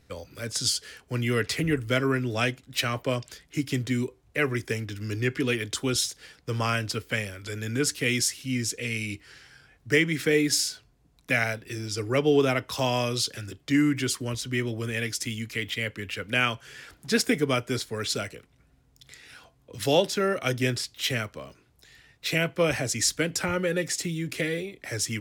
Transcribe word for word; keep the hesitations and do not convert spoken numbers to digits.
know, that's just when you're a tenured veteran like Ciampa, he can do everything to manipulate and twist the minds of fans. And in this case, he's a babyface that is a rebel without a cause, and the dude just wants to be able to win the N X T U K Championship. Now, just think about this for a second. Walter against Ciampa. Ciampa, has he spent time at N X T U K? Has he